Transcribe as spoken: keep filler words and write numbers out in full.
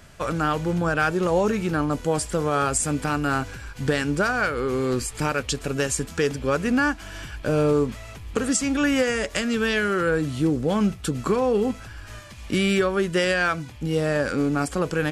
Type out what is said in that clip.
Na albumu je radila originalna postava Santana benda, stara četrdeset pet godina. Prvi singl je Anywhere You Want To Go i ova ideja je nastala pre